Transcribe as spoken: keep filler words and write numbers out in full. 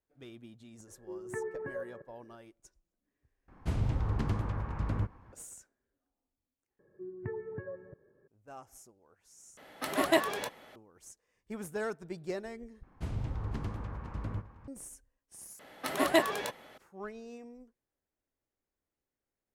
baby Jesus was. Kept Mary up all night. Yes. The source. Source. He was there at the beginning. Supreme